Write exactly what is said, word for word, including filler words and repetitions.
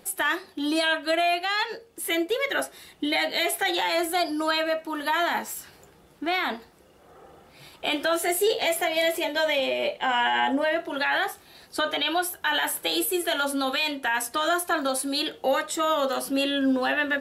Esta le agregan centímetros. Le, esta ya es de nueve pulgadas. Vean. Entonces sí, esta viene siendo de uh, nueve pulgadas. So tenemos a las Stacy's de los noventas, todo hasta el dos mil ocho o dos mil nueve me